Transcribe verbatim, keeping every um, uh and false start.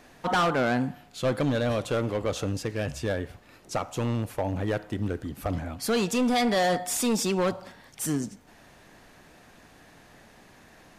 道的人。所以今日咧，我將嗰個信息咧，只係集中放喺一點裏邊分享。所以今天的信息我只